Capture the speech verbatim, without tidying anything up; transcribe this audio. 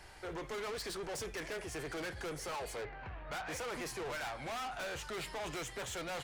Euh, Paul Garbus, qu'est-ce que vous pensez de quelqu'un qui s'est fait connaître comme ça en fait? Bah, c'est ça ma question. Voilà, moi, euh, ce que je pense de ce personnage